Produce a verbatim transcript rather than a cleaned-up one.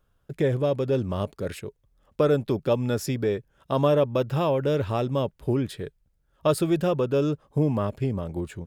કહેવા બદલ માફ કરશો, પરંતુ કમનસીબે, અમારા બધા ઓર્ડર હાલમાં ફૂલ છે. અસુવિધા બદલ હું માફી માંગું છું.